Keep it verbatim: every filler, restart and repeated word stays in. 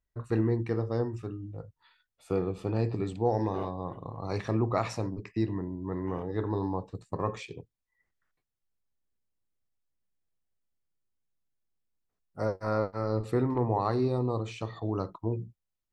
فيلمين كده فاهم في ال... في في نهاية الأسبوع ما هيخلوك أحسن بكتير من من غير ما ما تتفرجش يعني. آه فيلم معين أرشحه لك.